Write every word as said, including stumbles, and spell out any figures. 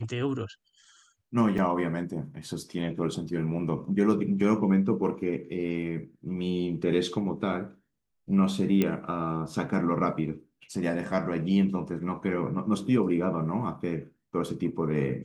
veinte euros. No, ya obviamente, eso tiene todo el sentido del mundo. Yo lo, yo lo comento porque eh, mi interés como tal no sería ah, sacarlo rápido, sería dejarlo allí, entonces no creo, no, no estoy obligado, ¿no? a hacer todo ese tipo de,